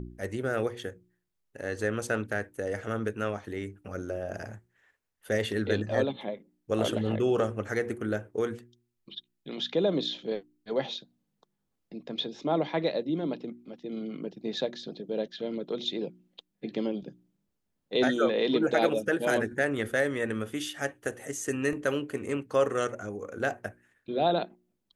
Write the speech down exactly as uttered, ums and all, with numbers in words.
قديمة وحشة. آه، زي مثلا بتاعت يا حمام بتنوح ليه، ولا في عشق ال- اقول البنات، لك حاجه ولا اقول لك حاجه شمندورة والحاجات دي كلها، قول لي. المشكله مش في وحشه. انت مش هتسمع له حاجه قديمه ما تم... ما تم... ما تتنسكش ما تبركش، فاهم؟ ما تقولش ايه ده، إيه الجمال ده، ايه ال- ايوه، إيه كل حاجة الابداع ده، مختلفة عن فاهم؟ التانية، فاهم يعني؟ مفيش حتى تحس ان انت ممكن ايه مكرر او لا. لا لا،